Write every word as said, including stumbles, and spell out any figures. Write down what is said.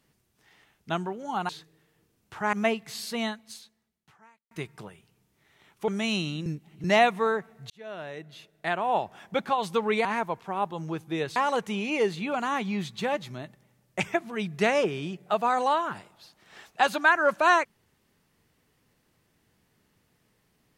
Number one, makes sense practically. For me, never judge at all. Because the reality, I have a problem with this. The reality is, you and I use judgment every day of our lives. As a matter of fact,